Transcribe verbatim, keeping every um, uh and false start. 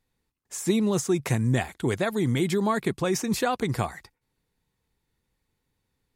Seamlessly connect with every major marketplace and shopping cart.